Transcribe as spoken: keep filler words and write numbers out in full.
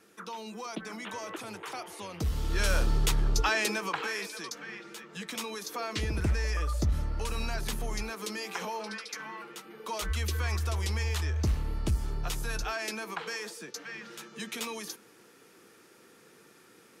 Don't work, then we gotta turn the taps on. Yeah, I ain't never basic. You can always find me in the latest. All them nights before we never make it home. Gotta give thanks that we made it. I said I ain't never basic. You can always